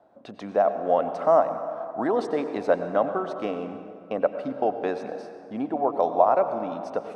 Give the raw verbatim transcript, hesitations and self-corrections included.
to do that one time. Real estate is a numbers game and a people business. You need to work a lot of leads to